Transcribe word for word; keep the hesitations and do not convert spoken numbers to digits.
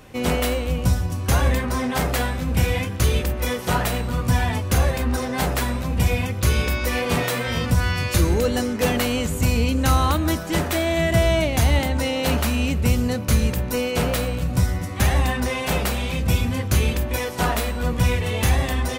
जो लंघने सी नाम च तेरे एवें ही दिन बीते, एवें ही दिन बीते साहिब मेरे एवें